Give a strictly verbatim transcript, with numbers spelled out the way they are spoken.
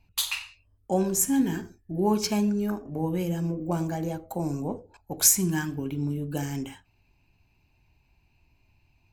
Omusana gwokya nnyo bw'obeera mu ggwanga lya Congo okusinga ng'oli mu Uganda.